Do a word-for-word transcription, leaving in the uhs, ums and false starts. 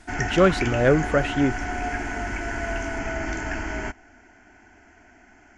rejoice in my own fresh youth.